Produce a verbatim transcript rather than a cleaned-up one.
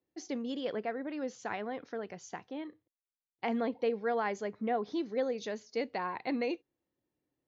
just immediate, like everybody was silent for like a second, and like they realized like, no, he really just did that. And they